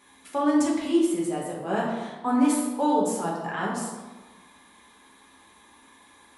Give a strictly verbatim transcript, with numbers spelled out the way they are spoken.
fallen to pieces, as it were, on this old side of the house.